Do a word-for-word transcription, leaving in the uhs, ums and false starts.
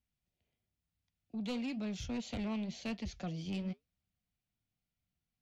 Удали большой соленый сет из корзины.